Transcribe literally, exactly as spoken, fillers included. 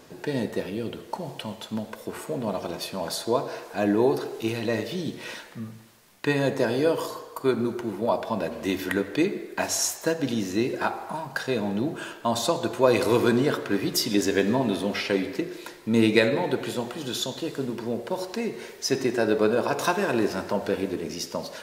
paix intérieure, de contentement profond dans la relation à soi, à l'autre et à la vie. Paix intérieure que nous pouvons apprendre à développer, à stabiliser, à ancrer en nous, en sorte de pouvoir y revenir plus vite si les événements nous ont chahutés, mais également de plus en plus de sentir que nous pouvons porter cet état de bonheur à travers les intempéries de l'existence.